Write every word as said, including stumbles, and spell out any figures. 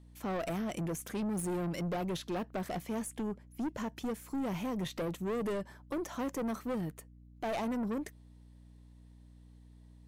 V R-Industriemuseum in Bergisch Gladbach erfährst du, wie Papier früher hergestellt wurde und heute noch wird. Bei einem Rundgang